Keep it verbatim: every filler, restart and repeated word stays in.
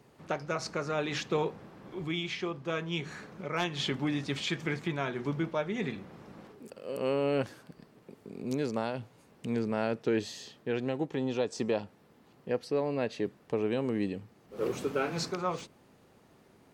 Тогда сказали, что вы еще до них раньше будете в четвертьфинале. Вы бы поверили? Э, не знаю. Не знаю. То есть я же не могу принижать себя. Я бы сказал иначе. Поживем и видим. Потому что Даня сказал, что